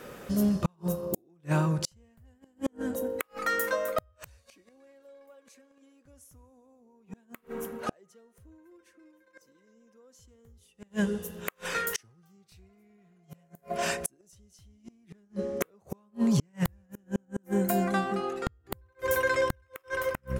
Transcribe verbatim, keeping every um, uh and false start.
拥抱不了解，只为了完成一个夙愿，还将付出几多鲜血，周一直言自欺欺人的谎言。